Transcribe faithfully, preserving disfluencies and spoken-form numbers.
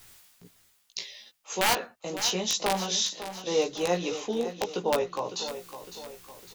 Foar- en tsjinstanners reagearje fûl op de boykot.